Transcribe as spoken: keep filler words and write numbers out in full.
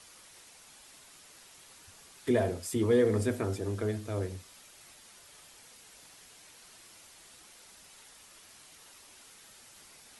Claro, sí, voy a conocer Francia, nunca había estado ahí.